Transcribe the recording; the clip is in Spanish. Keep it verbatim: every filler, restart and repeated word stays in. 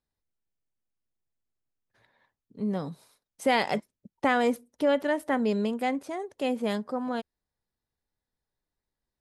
No. O sea, tal vez que otras también me enganchan, que sean como